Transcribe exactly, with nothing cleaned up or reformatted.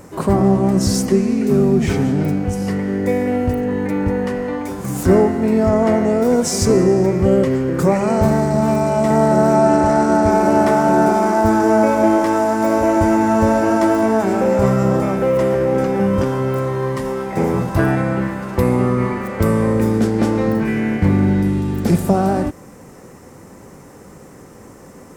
Across the oceans, float me on a silver cloud. If I